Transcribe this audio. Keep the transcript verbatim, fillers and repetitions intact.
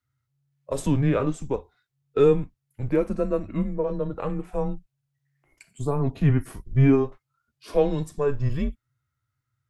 Ach so, nee, alles super. Ähm, und der hatte dann, dann irgendwann damit angefangen zu sagen, okay, wir, wir schauen uns mal die Linken